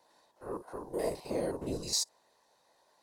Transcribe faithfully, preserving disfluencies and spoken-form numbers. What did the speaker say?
her, her red hair really